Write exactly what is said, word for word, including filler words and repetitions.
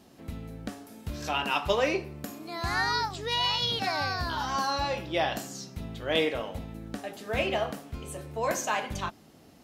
Chanapoly? No, dreidel. Ah, yes, dreidel. A dreidel is a four-sided top.